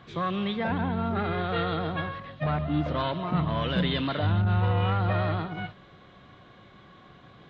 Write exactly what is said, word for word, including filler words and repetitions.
សន្យាបាត់ស្រមោលរៀមរា